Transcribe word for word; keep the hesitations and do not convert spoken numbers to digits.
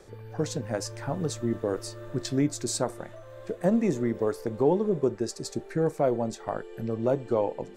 a person has countless rebirths, which leads to suffering. To end these rebirths, the goal of a Buddhist is to purify one's heart and to let go of